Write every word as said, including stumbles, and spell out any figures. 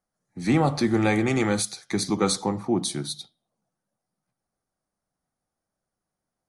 Viimati küll nägin inimest, kes luges Konfutsiust.